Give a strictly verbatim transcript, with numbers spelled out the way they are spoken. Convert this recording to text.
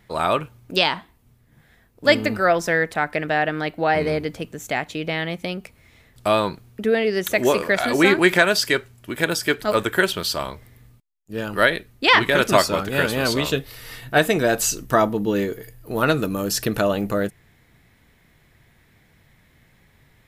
Loud? Yeah. Like, mm. the girls are talking about him, like, why mm. they had to take the statue down, I think. Um, do you want to do the sexy well, Christmas we, song? We kind of skipped, we kind of skipped oh. uh, the Christmas song. Yeah. Right? Yeah. We got to talk song. about the yeah, Christmas yeah, song. We should. I think that's probably one of the most compelling parts.